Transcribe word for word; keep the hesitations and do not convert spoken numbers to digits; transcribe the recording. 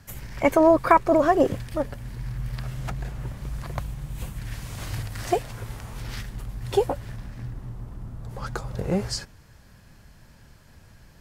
It's a little cropped little Huggy. Look. See? Cute. Oh my God, it is.